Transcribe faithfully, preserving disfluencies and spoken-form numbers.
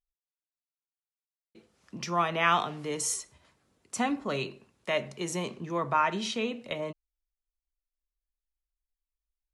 drawn out on this template that isn't your body shape, and